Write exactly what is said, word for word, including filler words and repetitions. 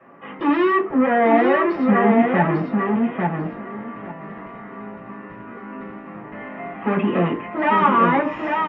ninety-seven, ninety-seven. forty-eight, forty-eight.